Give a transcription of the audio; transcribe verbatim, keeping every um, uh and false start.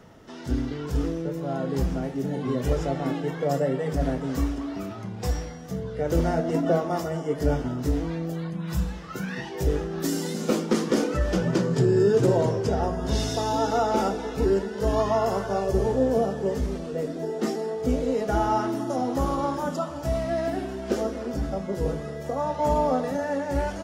ก็ว่าเรียนสายอินเดียก็สามารถติดต่อได้ในขณะนี้กรุณาติดต่อมาใหม่อีกครั้งคือดอกจำปายืนรอเข้ารั้วกลมเล็กที่ด่านต่อมอช่องเล็กคนตำรวจต่อมอเนี่ย